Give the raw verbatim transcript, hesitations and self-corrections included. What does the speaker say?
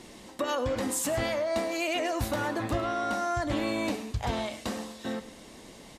Boat and sail, find a bunny and